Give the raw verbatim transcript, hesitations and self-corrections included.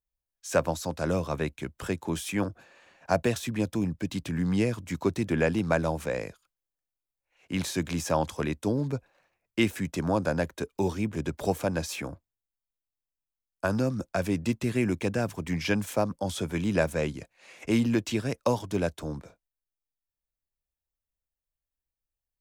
S'avançant alors avec précaution, aperçut bientôt une petite lumière du côté de l'allée Malenvers. Il se glissa entre les tombes et fut témoin d'un acte horrible de profanation. Un homme avait déterré le cadavre d'une jeune femme ensevelie la veille, et il le tirait hors de la tombe.